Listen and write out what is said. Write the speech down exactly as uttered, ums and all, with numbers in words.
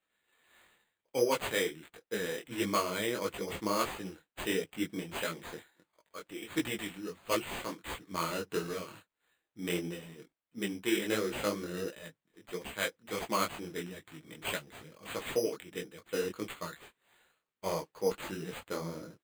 overtalt øh, Lemay og George Martin til at give dem en chance. Og det er ikke fordi, det lyder voldsomt meget bedre, men, øh, men det ender jo så med, at George, George Martin vælger at give dem en chance, og så får de den der pladekontrakt, og kort tid efter